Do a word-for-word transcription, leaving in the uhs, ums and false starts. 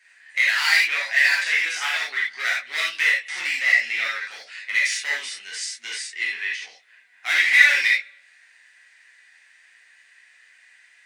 And I don't, and I'll tell you this, I don't regret one bit putting that in the article and exposing this, this individual. Are you hearing me?